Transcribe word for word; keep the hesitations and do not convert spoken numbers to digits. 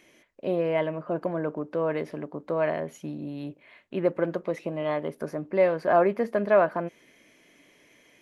eh, a lo mejor como locutores o locutoras y y de pronto, pues, generar estos empleos. Ahorita están trabajando